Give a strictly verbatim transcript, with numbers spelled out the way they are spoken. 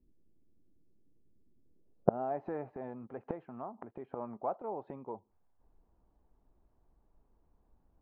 Ah, ese es en PlayStation, ¿no? ¿PlayStation cuatro o cinco?